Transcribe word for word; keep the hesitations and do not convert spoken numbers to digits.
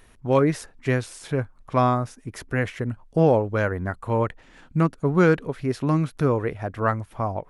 Voice, gesture, glance, expression, all were in accord. Not a word of his long story had rung foul.